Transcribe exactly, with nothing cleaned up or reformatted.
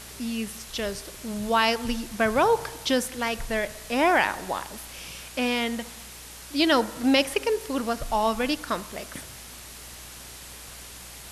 is just wildly Baroque, just like their era was. And, you know, Mexican food was already complex.